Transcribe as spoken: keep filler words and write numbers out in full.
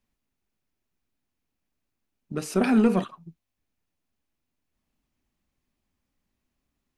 بس راح الليفر.